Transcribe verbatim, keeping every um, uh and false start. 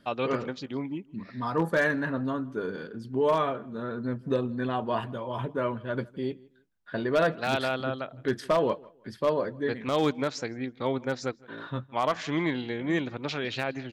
حضرتك في نفس اليوم دي. معروفة يعني إن إحنا بنقعد أسبوع نفضل نلعب واحدة واحدة ومش عارف إيه. خلي بالك لا بت... لا لا بت... لا، بتفوق بتفوق الدنيا. بتموت نفسك دي، بتموت نفسك. معرفش مين اللي مين اللي في نشر الاشاعه دي في